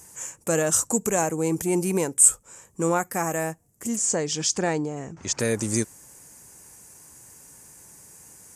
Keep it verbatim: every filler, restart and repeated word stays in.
para recuperar o empreendimento. Não há cara que lhe seja estranha. Isto é dividido.